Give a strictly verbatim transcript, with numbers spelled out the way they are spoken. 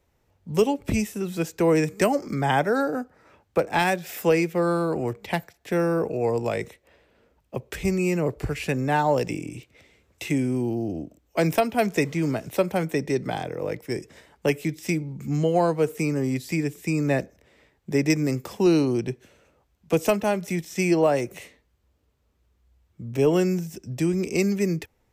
little pieces of the story that don't matter, but add flavor or texture or like opinion or personality to, and sometimes they do, sometimes they did matter. Like the, like you'd see more of a scene, or you'd see the scene that they didn't include, but sometimes you'd see like villains doing inventory.